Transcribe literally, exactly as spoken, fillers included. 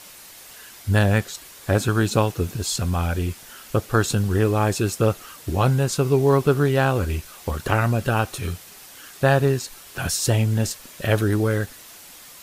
Next, as a result of this samadhi, the person realizes the oneness of the world of reality, or dharma dhatu, that is, the sameness everywhere